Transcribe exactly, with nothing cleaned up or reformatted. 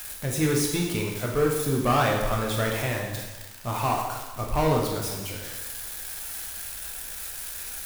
As he was speaking, a bird flew by upon his right hand, a hawk, Apollo's messenger.